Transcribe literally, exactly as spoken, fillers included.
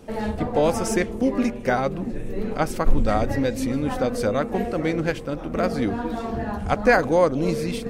que possa ser publicado às faculdades de medicina no estado do Ceará, como também no restante do Brasil. Até agora não existe